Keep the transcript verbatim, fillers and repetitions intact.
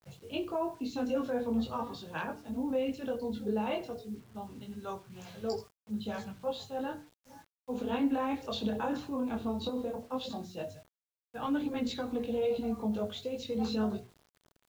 De inkoop die staat heel ver van ons af als raad. En hoe weten we dat ons beleid, wat we dan in de loop, in de loop van het jaar gaan vaststellen, overeind blijft als we de uitvoering ervan zo ver op afstand zetten? De andere gemeenschappelijke regeling komt ook steeds weer dezelfde